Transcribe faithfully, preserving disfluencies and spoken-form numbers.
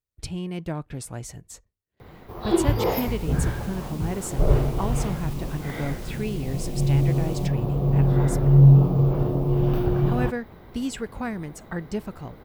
obtain a doctor's license. But such candidates of clinical medicine also have to undergo three years of standardized training at a hospital. However, these requirements are difficult